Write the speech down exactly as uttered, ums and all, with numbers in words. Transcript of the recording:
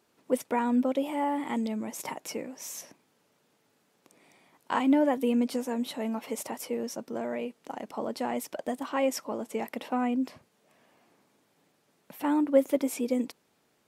with brown body hair and numerous tattoos. I know that the images I'm showing of his tattoos are blurry, I apologise, but they're the highest quality I could find. Found with the decedent